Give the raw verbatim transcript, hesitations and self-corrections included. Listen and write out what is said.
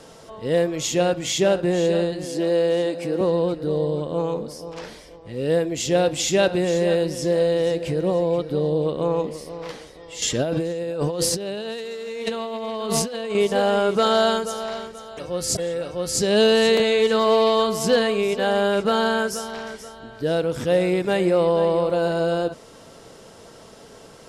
امشب شب ذکر و دعاست، امشب شب ذکر و دعاست، شب حسین و زینب است، حسین و زینب است در خیمه یارب.